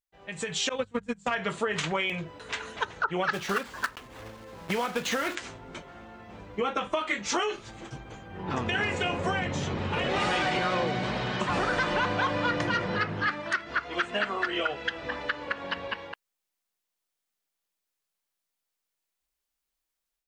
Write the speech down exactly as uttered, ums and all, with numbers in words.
and said, show us what's inside the fridge, Wayne. You want the truth? You want the truth? You want the fucking truth? Oh, there is no fridge! I know! It was never real.